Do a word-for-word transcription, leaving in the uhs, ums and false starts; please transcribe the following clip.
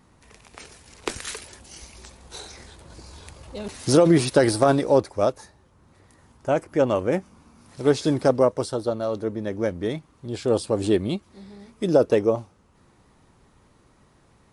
Zrobił się tak zwany odkład, tak, pionowy. Roślinka była posadzona odrobinę głębiej niż rosła w ziemi mhm. i dlatego